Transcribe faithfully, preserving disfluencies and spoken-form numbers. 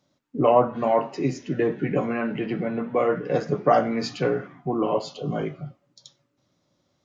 Lord North is today predominantly remembered as the Prime Minister who lost America.